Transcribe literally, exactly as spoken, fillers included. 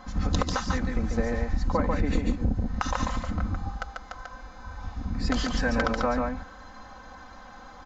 It's the same things there. It's quite efficient. Seems to turn all the time.